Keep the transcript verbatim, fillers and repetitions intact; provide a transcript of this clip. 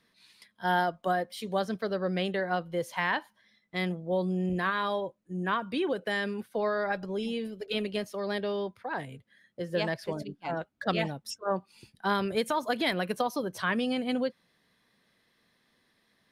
Uh, but she wasn't for the remainder of this half and will now not be with them for, I believe, the game against Orlando Pride is the yeah, next one uh, coming yeah. up. So um, it's also, again, like it's also the timing in, in which